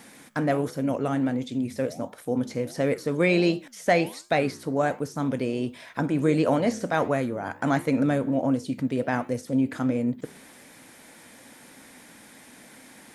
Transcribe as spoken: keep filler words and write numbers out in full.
And they're also not line managing you, so it's not performative. So it's a really safe space to work with somebody and be really honest about where you're at. And I think the more honest you can be about this when you come in,